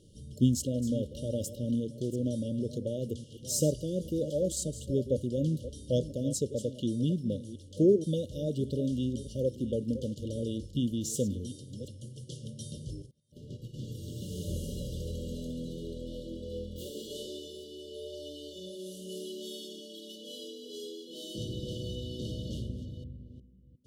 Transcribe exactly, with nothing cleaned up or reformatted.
Queensland में अठारह स्थानीय कोरोना मामलों के बाद सरकार के और सख्त हुए प्रतिबंध और कांस्य पदक की उम्मीद में कोर्ट में आज उतरेंगी भारत की बैडमिंटन खिलाड़ी पीवी सिंधु।